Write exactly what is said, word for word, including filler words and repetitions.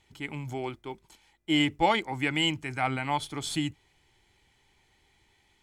che un volto. E poi ovviamente dal nostro sito